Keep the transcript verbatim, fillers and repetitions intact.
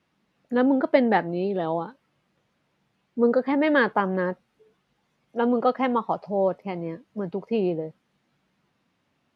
แล้วมึงก็เป็นแบบนี้อีกแล้วอะมึงก็แค่ไม่มาตามนัดแล้วมึงก็แค่มาขอโทษแค่เนี้ยเหมือนทุกทีเลย